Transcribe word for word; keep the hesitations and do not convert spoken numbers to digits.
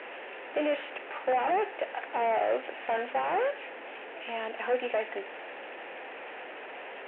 finished product of sunflowers, and I hope you guys can